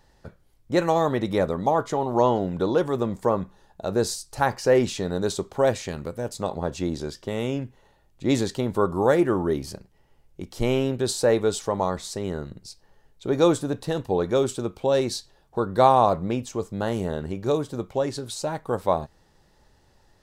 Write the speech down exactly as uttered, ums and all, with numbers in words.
Get an army together, march on Rome, deliver them from uh, this taxation and this oppression. But that's not why Jesus came. Jesus came for a greater reason. He came to save us from our sins. So He goes to the temple. He goes to the place where God meets with man. He goes to the place of sacrifice.